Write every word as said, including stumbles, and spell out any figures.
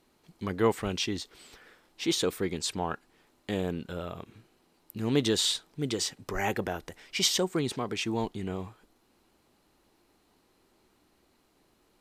my girlfriend, she's she's so freaking smart. And um, you know, let me just let me just brag about that. She's so freaking smart, but she won't, you know.